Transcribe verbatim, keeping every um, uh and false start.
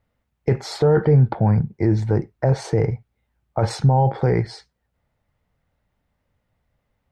Its starting point is the essay "A Small Place".